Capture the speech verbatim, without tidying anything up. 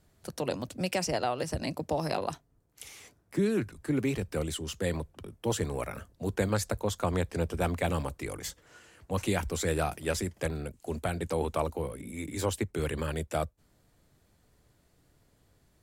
tuli, mutta mikä siellä oli se niin kuin pohjalla? Kyllä, kyllä viihdeteollisuus vei mut tosi nuorena, mutta en mä sitä koskaan miettinyt, että tämä mikään ammatti olisi. Mua kiehtoi se ja, ja sitten kun bänditouhut alkoi isosti pyörimään, niin tämä